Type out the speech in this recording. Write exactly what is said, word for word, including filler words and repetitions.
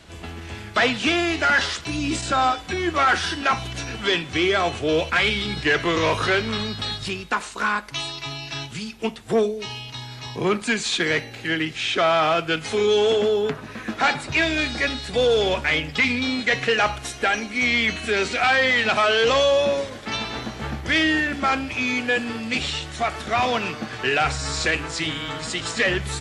Weil jeder Spießer überschnappt, wenn wer wo eingebrochen. Jeder fragt, wie und wo, und ist schrecklich schadenfroh. Hat irgendwo ein Ding geklappt, dann gibt es ein Hallo. Will man ihnen nicht vertrauen, lassen sie sich selbst